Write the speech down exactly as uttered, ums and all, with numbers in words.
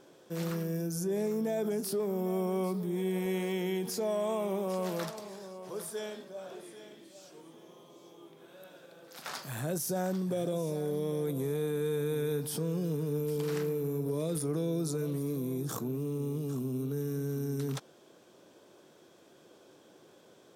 زینب تو بیتاب حسین حسن برای تو باز روزه میخونه